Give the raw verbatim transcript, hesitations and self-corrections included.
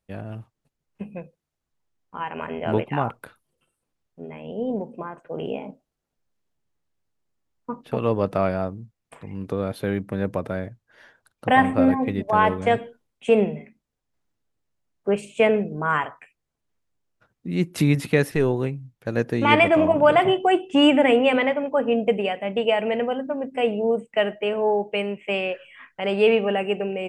यार। हार मान जाओ बुक बेटा। मार्क। नहीं, बुक मार्क थोड़ी है। चलो बताओ यार, तुम तो ऐसे भी मुझे पता है, कसम खा रखी जितने लोग हैं। प्रश्नवाचक चिन्ह। Question mark. ये चीज कैसे हो गई, पहले तो ये मैंने बताओ तुमको मुझे बोला तो। कि कोई चीज नहीं है, मैंने तुमको हिंट दिया था, ठीक है, और मैंने बोला तुम इसका यूज करते हो पेन से। मैंने ये भी बोला कि तुमने